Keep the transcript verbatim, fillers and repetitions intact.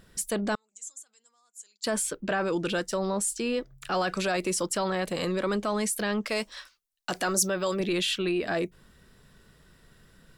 Amsterdamu, kde som sa venovala celý čas práve udržateľnosti, ale akože aj tej sociálnej a tej environmentálnej stránke. A tam sme veľmi riešili aj